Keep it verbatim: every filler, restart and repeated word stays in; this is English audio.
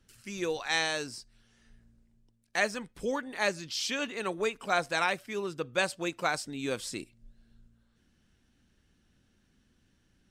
feel as as important as it should in a weight class that I feel is the best weight class in the U F C.